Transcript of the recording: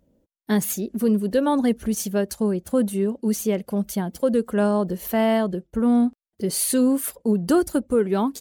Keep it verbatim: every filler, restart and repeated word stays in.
Ainsi, vous ne vous demanderez plus si votre eau est trop dure ou si elle contient trop de chlore, de fer, de plomb, de soufre ou d'autres polluants